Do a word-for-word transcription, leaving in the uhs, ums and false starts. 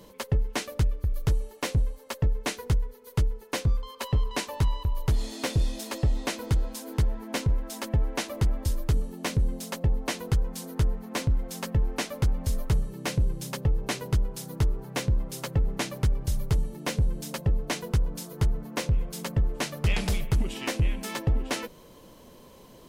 And we push it. And we push it.